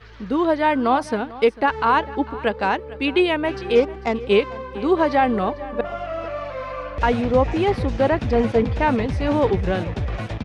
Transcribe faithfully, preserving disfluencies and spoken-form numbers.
दू हजार नौ सँ एकटा आर उपप्रकार पी डी एम एच एक एन एक दू हजार नौ आ यूरोपीय सुग्गरक जनसंख्यामे सेहो उभरल।